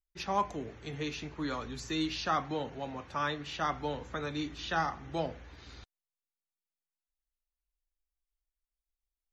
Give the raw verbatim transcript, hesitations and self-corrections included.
Charcoal in Haitian Creole. You say charbon one more time. Charbon. Finally, charbon.